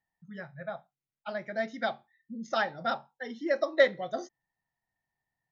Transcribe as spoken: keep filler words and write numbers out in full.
กูอยากได้แบบอะไรก็ได้ที่แบบมึงใส่แล้วแบบไอ้เหี้ยต้องเด่นกว่าเจ้า